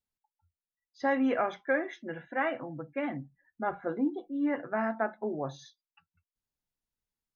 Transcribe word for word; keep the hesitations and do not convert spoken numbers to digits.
Sy wie as keunstner frij ûnbekend, mar ferline jier waard dat oars.